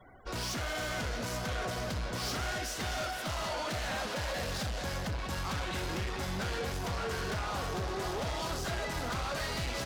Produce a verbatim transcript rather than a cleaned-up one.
Schönste, schönste Frau der Welt. Ein Himmel voller Rosen habe ich